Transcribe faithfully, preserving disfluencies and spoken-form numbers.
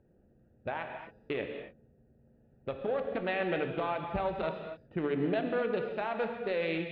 That's it. The fourth commandment of God tells us to remember the Sabbath day